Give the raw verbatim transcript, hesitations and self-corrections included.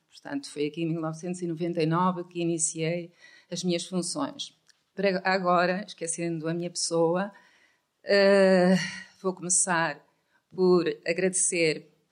Portanto, foi aqui em mil novecentos e noventa e nove que iniciei as minhas funções. Para agora, esquecendo a minha pessoa, uh, vou começar por agradecer